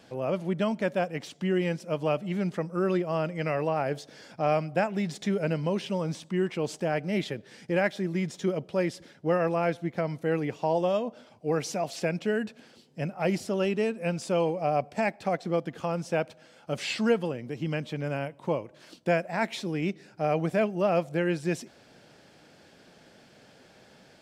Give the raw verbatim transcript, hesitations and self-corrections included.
love, if we don't get that experience of love, even from early on in our lives, um, that leads to an emotional and spiritual stagnation. It actually leads to a place where our lives become fairly hollow or self-centered and isolated. And so uh, Peck talks about the concept of shriveling that he mentioned in that quote, that actually, uh, without love, there is this